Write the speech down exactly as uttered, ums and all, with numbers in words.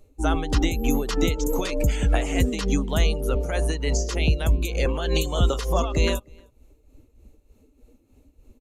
I'ma dig you a ditch quick. Ahead of you lames, a president's chain. I'm getting money, motherfucker.